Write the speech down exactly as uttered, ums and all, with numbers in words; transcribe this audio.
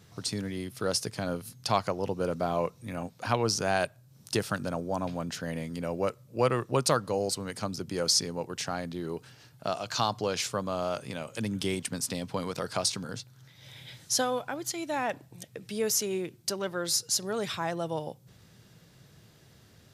opportunity for us to kind of talk a little bit about, you know, how was that different than a one-on-one training? You know, what what are what's our goals when it comes to B O C and what we're trying to uh, accomplish from a, you know, an engagement standpoint with our customers? So I would say that B O C delivers some really high-level